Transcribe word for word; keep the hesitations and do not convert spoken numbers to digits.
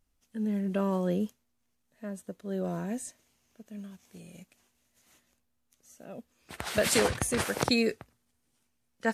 And their Dolly has the blue eyes, but they're not big. So, but she looks super cute.